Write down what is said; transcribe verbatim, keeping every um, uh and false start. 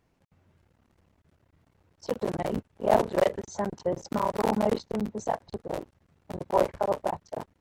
Suddenly, the elder at the centre smiled almost imperceptibly, and the boy felt better.